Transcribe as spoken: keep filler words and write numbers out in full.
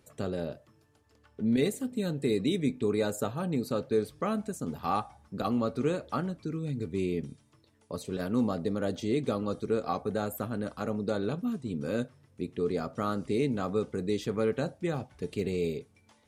තල මේ සතියන්තයේදී වික්ටෝරියා සහ නිව් සවුත් වේල්ස් ප්‍රාන්ත සඳහා ගංවතුර අනතුරු ඇඟවේ. ඔස්ට්‍රේලියානු මධ්‍යම රජයේ ගංවතුර ආපදා සහන අරමුදල් ලබා දීම වික්ටෝරියා ප්‍රාන්තයේ නව ප්‍රදේශවලටත් ව්‍යාප්ත කෙරේ.